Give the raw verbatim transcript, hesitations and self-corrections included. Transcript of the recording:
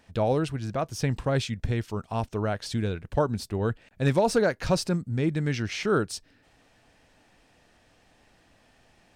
dollars, which is about the same price you'd pay for an off-the-rack suit at a department store. And they've also got custom made-to-measure shirts.